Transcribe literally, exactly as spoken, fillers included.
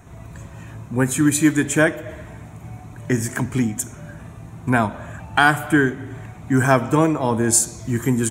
Once you receive the check, it's complete. Now, after you have done all this, you can just